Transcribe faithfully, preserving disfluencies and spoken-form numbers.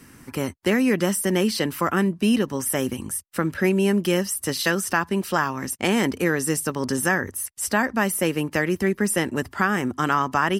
They're your destination for unbeatable savings. From premium gifts to show-stopping flowers and irresistible desserts. Start by saving thirty-three percent with Prime on all body